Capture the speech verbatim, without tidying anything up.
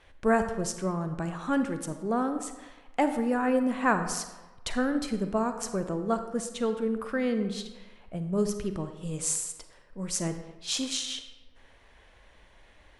Breath was drawn by hundreds of lungs. Every eye in the house turned to the box where the luckless children cringed, and most people hissed or said, "Shish."